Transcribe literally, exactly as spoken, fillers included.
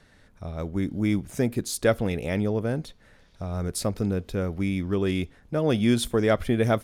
Uh, we, we think it's definitely an annual event. Um, it's something that uh, we really not only use for the opportunity to have